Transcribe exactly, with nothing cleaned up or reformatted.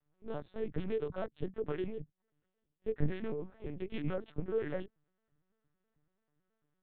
నా సైకిల్ మీద ఒక చెట్టు పడింది. ఇక నేను ఇంటికి నడుచుకుంటూ వెళ్ళాలి.